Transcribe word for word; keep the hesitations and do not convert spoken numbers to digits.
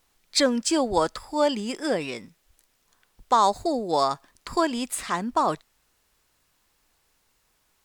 拯救我脱离恶人，保护我脱离残暴。